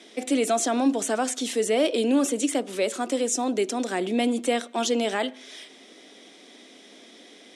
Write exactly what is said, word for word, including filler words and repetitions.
contacté les anciens membres pour savoir ce qu'ils faisaient et nous, on s'est dit que ça pouvait être intéressant d'étendre à l'humanitaire en général.